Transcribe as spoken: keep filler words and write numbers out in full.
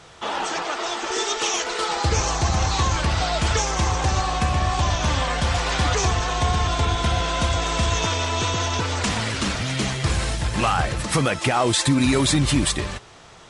Live from the Gow Studios in Houston,